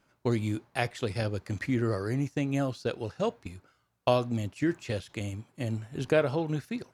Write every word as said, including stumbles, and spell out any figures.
where you actually have a computer or anything else that will help you augment your chess game, and has got a whole new feel.